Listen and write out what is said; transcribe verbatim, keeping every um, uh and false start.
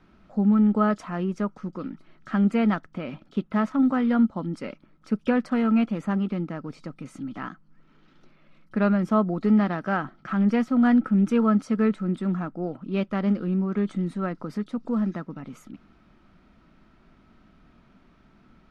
고문과 자의적 구금, 강제 낙태, 기타 성 관련 범죄, 즉결 처형의 대상이 된다고 지적했습니다. 그러면서 모든 나라가 강제 송환 금지 원칙을 존중하고 이에 따른 의무를 준수할 것을 촉구한다고 말했습니다.